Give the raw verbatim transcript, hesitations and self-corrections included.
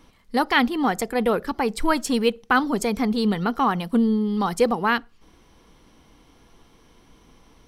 แล้วการที่หมอจะกระโดดเข้าไปช่วยชีวิตปั๊มหัวใจทันทีเหมือนเมื่อก่อนเนี่ยคุณหมอเจี๊ยบบอกว่า